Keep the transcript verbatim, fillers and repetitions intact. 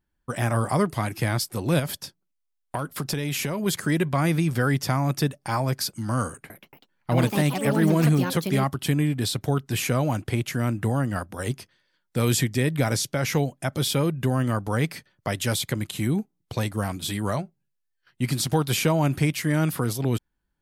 At our other podcast, The Lift, art for today's show was created by the very talented Alex Murd. I want to thank everyone who took the opportunity to support the show on Patreon during our break. Those who did got a special episode during our break by Jessica McHugh, Playground Zero. You can support the show on Patreon for as little as